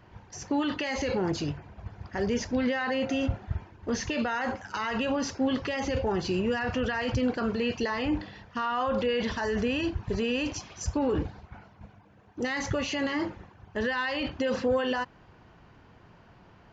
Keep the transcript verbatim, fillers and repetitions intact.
School कैसे पहुंची, हल्दी स्कूल जा रही थी, उसके बाद आगे वो स्कूल कैसे पहुंची। You have to right in complete line how did हल्दी रीच स्कूल। नेक्स्ट क्वेश्चन है राइट द फोर लाइन